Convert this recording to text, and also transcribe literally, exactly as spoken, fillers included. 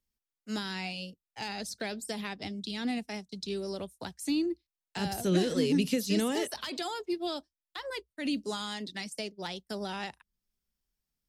my uh, scrubs that have M D on it if I have to do a little flexing. Absolutely. Uh, because you know what? I don't want people, I'm like pretty blonde and I say like a lot.